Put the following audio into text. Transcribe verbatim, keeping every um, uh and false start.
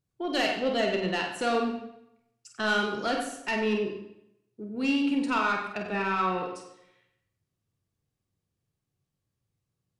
We'll dive, we'll dive into that. So um, let's, I mean, we can talk about